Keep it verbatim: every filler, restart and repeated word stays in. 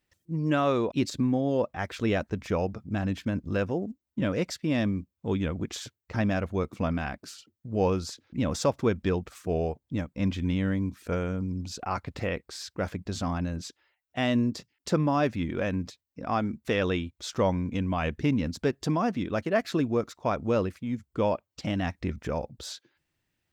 No, it's more actually at the job management level. You know, X P M, or, you know, which came out of Workflow Max, was, you know, a software built for, you know, engineering firms, architects, graphic designers. And to my view, and I'm fairly strong in my opinions, but to my view, like, it actually works quite well if you've got ten active jobs.